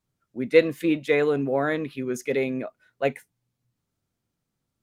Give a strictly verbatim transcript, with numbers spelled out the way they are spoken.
We didn't feed Jaylen Warren. He was getting like